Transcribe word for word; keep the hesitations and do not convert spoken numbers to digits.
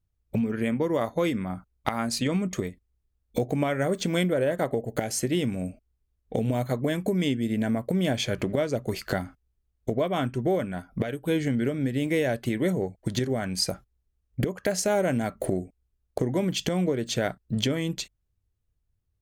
omu rurembo rwa Hoima ahansi y'omutwe okumariraho kimwe endwara y'akakooko ka siriimu omwaka gw'enkumi ibiri na makumi ashatu gwaza kuhika obwo abantu boona bari kwejumbira omu miringo eyatiirweho kugirwanisa. Doctor Sarah Nakku kuruga omu kitongore kya Joint